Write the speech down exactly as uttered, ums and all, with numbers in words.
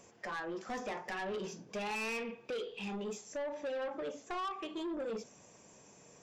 curry, cause their curry is damn thick and it's so flavorful. It's so freaking good. It's